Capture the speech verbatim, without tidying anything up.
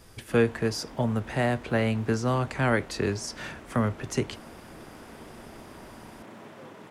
focus on the pair playing bizarre characters from a particular